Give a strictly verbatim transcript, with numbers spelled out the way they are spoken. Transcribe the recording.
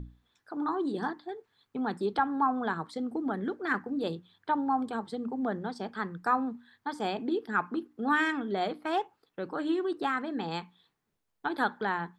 Không nói gì hết hết. Nhưng mà chị trông mong là học sinh của mình lúc nào cũng vậy, trông mong cho học sinh của mình nó sẽ thành công, nó sẽ biết học, biết ngoan, lễ phép, rồi có hiếu với cha với mẹ. Nói thật là